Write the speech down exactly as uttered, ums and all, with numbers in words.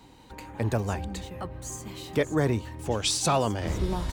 and delight. Obsession. Get ready for Salome,